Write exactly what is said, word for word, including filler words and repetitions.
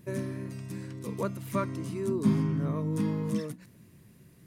But what the fuck do you know?